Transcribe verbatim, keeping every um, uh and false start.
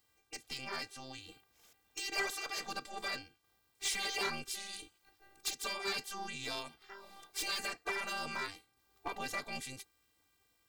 一定要注意。医疗设备库的部分，血氧机这周要注意哦。现在在大热卖，我不会再讲讯息。